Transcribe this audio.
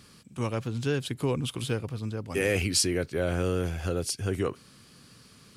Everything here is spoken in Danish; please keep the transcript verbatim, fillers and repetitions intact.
Du har repræsenteret F C K, og nu skal du se at repræsentere Brøndby. Ja, helt sikkert. Jeg havde, havde, havde gjort